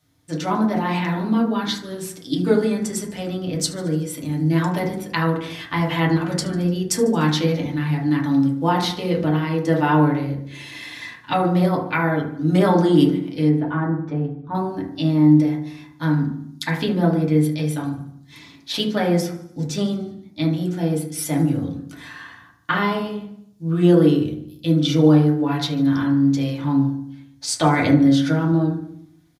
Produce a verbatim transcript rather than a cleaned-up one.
The drama that I had on my watch list, eagerly anticipating its release, and now that it's out, I have had an opportunity to watch it, and I have not only watched it, but I devoured it. Our male, our male lead is An Dae-hong, and um, our female lead is Ae-sung. She plays Woo-tin, and he plays Samuel. I really enjoy watching An Dae-hong star in this drama.